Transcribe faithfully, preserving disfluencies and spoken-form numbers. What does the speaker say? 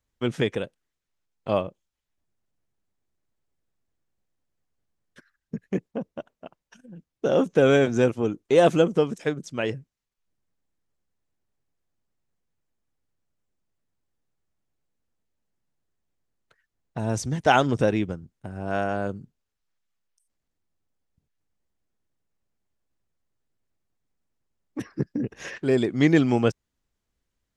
بالفكره. اه. طب تمام زي الفل. ايه افلام طب بتحب تسمعيها؟ آه سمعت عنه تقريبا آه. ليه ليه مين الممثل؟